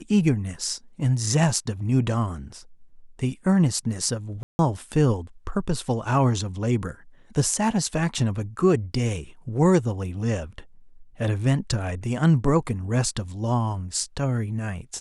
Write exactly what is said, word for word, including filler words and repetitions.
eagerness and zest of new dawns, the earnestness of well-filled, purposeful hours of labor, the satisfaction of a good day worthily lived. At event-tide, the unbroken rest of long, starry nights,